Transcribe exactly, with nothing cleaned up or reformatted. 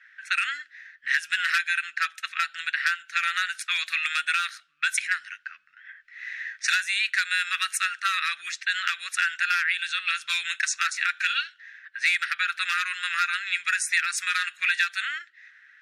ጽርን ለህዝብን ሀገርን ካብ ጥፋት ንምድሓን ተራና ንጻወተሉ መድረኽ በጽሕና ንረከብ ስለዚህ ከመ መቀጸልታ አቡሽጥን አቦጻን ተላዒሉ ዘሎ ህዝባው ምንቅስቃሴ አክል እዚ ማህበር ተማሃሮን መምሃራን ዩኒቨርሲቲ አስመራን ኮሌጃትን